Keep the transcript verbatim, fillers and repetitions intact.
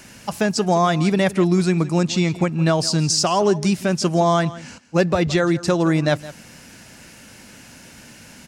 Offensive line, even after losing McGlinchey and Quentin Nelson, solid defensive line led by Jerry Tillery in that